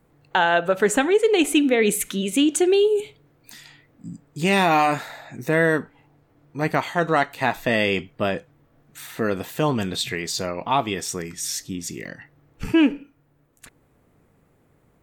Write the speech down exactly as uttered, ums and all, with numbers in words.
Uh, but for some reason, they seem very skeezy to me. Yeah, they're like a Hard Rock Cafe, but for the film industry, so obviously skeezier.